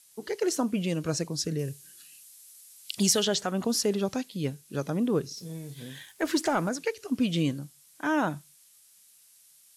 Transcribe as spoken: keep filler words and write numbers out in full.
O que é que eles estão pedindo para ser conselheira? Isso eu já estava em conselho de autarquia. Já estava em dois. Uhum. Eu fiz, tá, mas o que é que estão pedindo? Ah,